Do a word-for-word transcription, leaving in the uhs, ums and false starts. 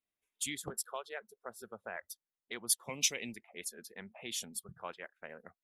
Due to its cardiac depressive effect, it was contraindicated in patients with cardiac failure.